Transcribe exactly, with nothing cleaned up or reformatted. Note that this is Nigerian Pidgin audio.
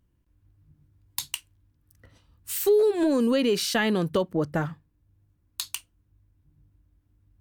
Full moon wey dey shine on top water.